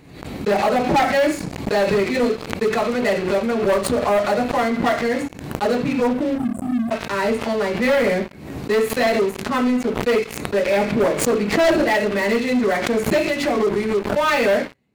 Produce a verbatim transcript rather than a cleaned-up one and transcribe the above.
the other partners, that the, you know, the government, that the government works with, or other foreign partners, other people who have eyes on Liberia, they said it was coming to fix the airport. So because of that, the managing director's signature will be required